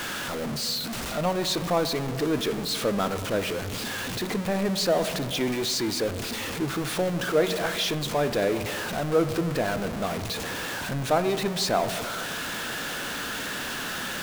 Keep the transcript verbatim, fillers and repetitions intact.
talents, an only surprising diligence for a man of pleasure, to compare himself to Julius Caesar, who performed great actions by day and wrote them down at night, and valued himself